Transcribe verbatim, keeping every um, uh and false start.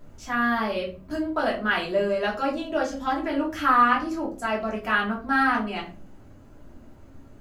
ใช่เพิ่งเปิดใหม่เลยแล้วก็ยิ่งโดยเฉพาะที่เป็นลูกค้าที่ถูกใจบริการมากๆเนี่ย